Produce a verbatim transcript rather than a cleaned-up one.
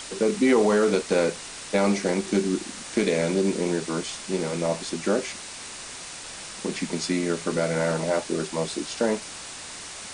But be aware that that downtrend could could end in, in reverse, you know, in the opposite direction. Which you can see here for about an hour and a half, there was mostly strength.